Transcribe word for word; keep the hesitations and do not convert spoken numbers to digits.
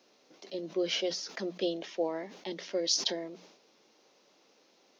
in Bush's campaign for and first term.